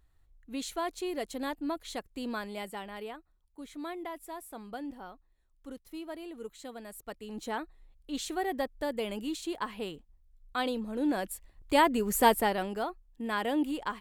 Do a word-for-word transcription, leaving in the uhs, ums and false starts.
विश्वाची रचनात्मक शक्ती मानल्या जाणाऱ्या कुष्मांडाचा संबंध पृथ्वीवरील वृक्षवनस्पतींच्या ईश्वरदत्त देणगीशी आहे आणि म्हणूनच त्या दिवसाचा रंग नारंगी आहे.